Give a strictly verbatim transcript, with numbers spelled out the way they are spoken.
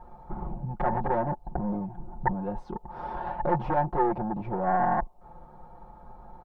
in capotreno, quindi come adesso, e gente che mi diceva